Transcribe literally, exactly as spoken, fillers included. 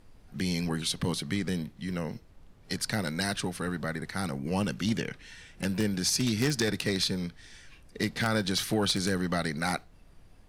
being where you're supposed to be, then, you know, it's kind of natural for everybody to kind of want to be there. And then to see his dedication, it kind of just forces everybody not